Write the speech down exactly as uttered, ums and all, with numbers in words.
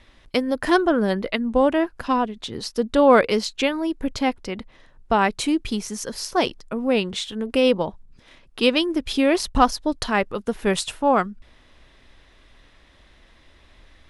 In the Cumberland and Border cottages, the door is generally protected by two pieces of slate arranged in a gable, giving the purest possible type of the first form.